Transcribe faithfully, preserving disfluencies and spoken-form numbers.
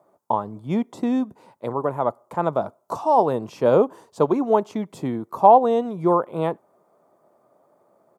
on YouTube, and we're going to have a kind of a call-in show. So we want you to call in your answer.